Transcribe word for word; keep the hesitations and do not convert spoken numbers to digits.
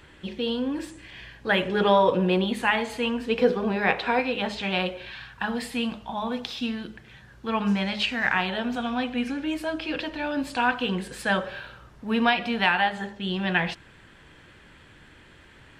things, like little mini size things, because when we were at Target yesterday, I was seeing all the cute little miniature items and I'm like, these would be so cute to throw in stockings. So we might do that as a theme in our